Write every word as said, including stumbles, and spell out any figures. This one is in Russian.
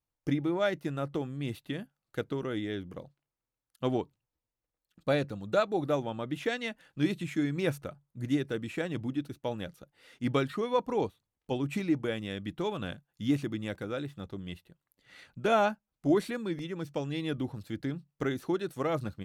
пребывайте на том месте, которое я избрал. Вот. Поэтому, да, Бог дал вам обещание, но есть еще и место, где это обещание будет исполняться. И большой вопрос, получили бы они обетованное, если бы не оказались на том месте. Да, после мы видим исполнение Духом Святым, происходит в разных местах.